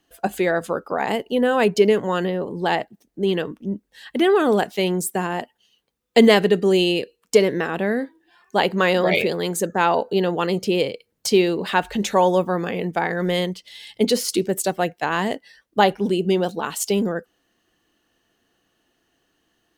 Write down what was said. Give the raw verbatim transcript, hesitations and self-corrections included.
a fear of regret. You know, I didn't want to let, you know, I didn't want to let things that inevitably didn't matter, like my own right. feelings about, you know, wanting to, to have control over my environment and just stupid stuff like that, like leave me with lasting or